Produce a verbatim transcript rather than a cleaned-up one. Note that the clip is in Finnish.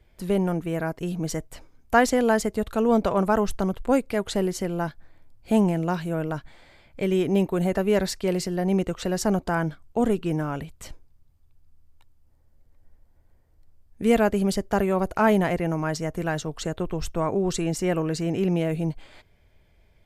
vennonvieraat ihmiset tai sellaiset, jotka luonto on varustanut poikkeuksellisilla hengenlahjoilla, eli niin kuin heitä vieraskielisellä nimityksellä sanotaan, originaalit. Vieraat ihmiset tarjoavat aina erinomaisia tilaisuuksia tutustua uusiin sielullisiin ilmiöihin,